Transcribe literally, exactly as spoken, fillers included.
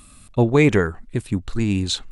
A waiter, if you please.